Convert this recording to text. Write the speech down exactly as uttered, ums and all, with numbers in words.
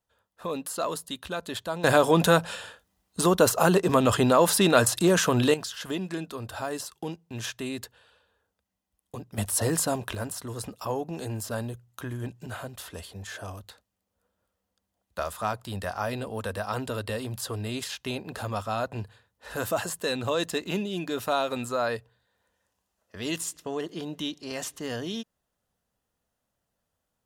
und saust die glatte Stange herunter, so dass alle immer noch hinaufsehen, als er schon längst schwindelnd und heiß unten steht und mit seltsam glanzlosen Augen in seine glühenden Handflächen schaut. Da fragt ihn der eine oder der andere der ihm zunächst stehenden Kameraden, was denn heute in ihn gefahren sei. »Willst wohl in die erste Rie?«